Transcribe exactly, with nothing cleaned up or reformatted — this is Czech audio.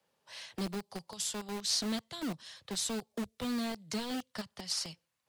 nebo kokosovou smetanu. To jsou úplné delikatesy.